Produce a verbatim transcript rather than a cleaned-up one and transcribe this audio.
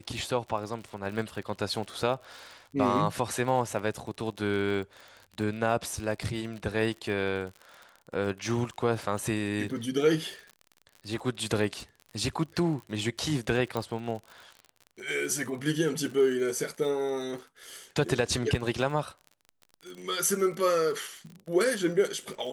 qui je sors, par exemple, on a la même fréquentation, tout ça, ben Mhm. forcément, ça va être autour de, de Naps, Lacrim, Drake, euh, euh, Jul, quoi. Enfin, c'est. T'écoutes du Drake? J'écoute du Drake. J'écoute tout, mais je kiffe Drake en ce moment. Euh, c'est compliqué un petit peu, il a certains... Toi, t'es la team Kendrick Lamar. Bah, c'est même pas... Ouais, j'aime bien... je pr- alors,